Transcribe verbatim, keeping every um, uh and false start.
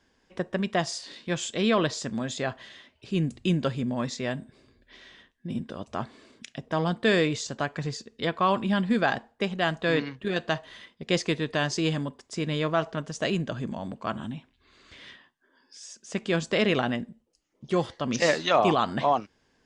Että mitäs, jos ei ole semmoisia intohimoisia, niin tuota, että ollaan töissä, taikka siis, joka on ihan hyvä, että tehdään töitä, mm. työtä ja keskitytään siihen, mutta siinä ei ole välttämättä sitä intohimoa mukana, niin sekin on sitten erilainen johtamistilanne. Se, joo, on.